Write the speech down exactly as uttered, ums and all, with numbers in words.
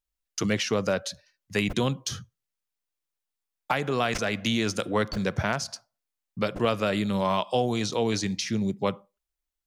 to make sure that they don't idolize ideas that worked in the past, but rather, you know, are always, always in tune with what